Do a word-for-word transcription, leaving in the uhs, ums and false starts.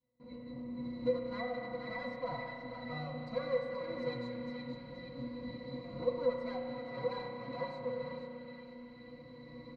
The mascot of terrorist organizations. Look what's happening in Iraq and elsewhere.